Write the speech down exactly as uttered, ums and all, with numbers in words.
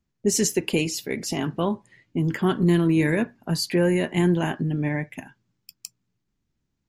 This is the case, for example, in continental Europe, Australia and Latin America.